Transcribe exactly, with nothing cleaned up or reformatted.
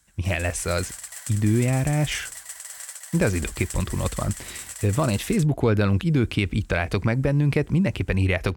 milyen lesz az időjárás, de az időkép pont hu ott van. Van egy Facebook oldalunk, időkép, itt találtok meg bennünket, mindenképpen írjátok